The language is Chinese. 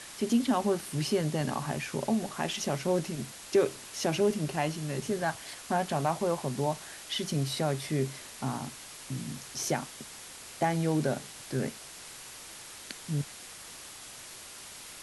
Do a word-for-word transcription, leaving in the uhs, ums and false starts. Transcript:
就经常会浮现在脑海说，哦，还是小时候挺就小时候挺开心的，现在好像长大会有很多事情需要去啊、嗯想担忧的，对，嗯。